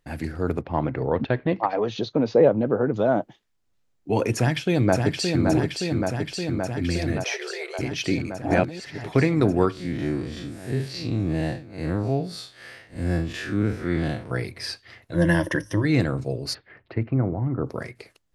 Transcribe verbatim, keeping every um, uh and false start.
Have you heard of the Pomodoro technique? I was just going to say, I've never heard of that. Well, it's actually a method actually to, a method actually a method actually a method to manage your A D H D without putting the work you do in fifteen minute intervals and then two to three minute breaks. And then after three intervals, taking a longer break.